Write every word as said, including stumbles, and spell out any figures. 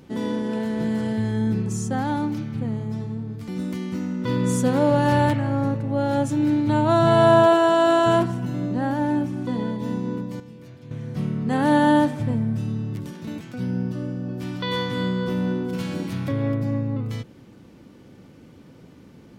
Something, so I know it was enough. Nothing, nothing.